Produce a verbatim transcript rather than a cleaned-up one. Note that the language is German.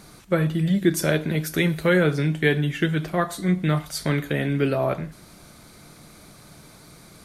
Weil die Liegezeiten extrem teuer sind, werden die Schiffe tags und nachts von Kränen beladen.